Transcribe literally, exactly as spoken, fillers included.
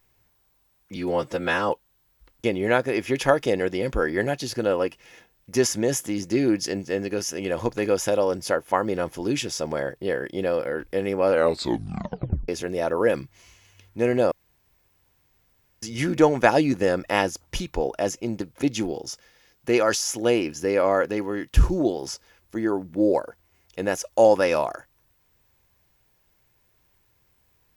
You want them out. Again, you're not gonna, if you're Tarkin or the Emperor, you're not just gonna like dismiss these dudes and and go, you know, hope they go settle and start farming on Felucia somewhere, or you know, or anywhere else, or in the Outer Rim. No, no, no. You don't value them as people, as individuals. They are slaves. They are they were tools for your war, and that's all they are.